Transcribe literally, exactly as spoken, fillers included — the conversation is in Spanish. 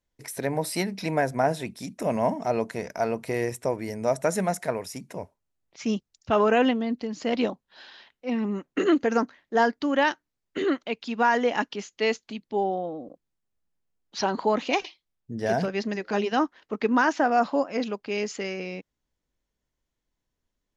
Extremo sí, el clima es más riquito, ¿no? A lo que, a lo que he estado viendo. Hasta hace más calorcito. Sí, favorablemente, en serio. Em, perdón, la altura equivale a que estés tipo San Jorge, que ¿Ya? todavía es medio cálido, porque más abajo es lo que es eh,